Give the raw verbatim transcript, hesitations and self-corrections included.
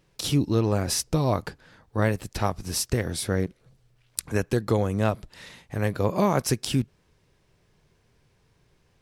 cute little ass dog right at the top of the stairs, right? That they're going up. And I go, oh, it's a cute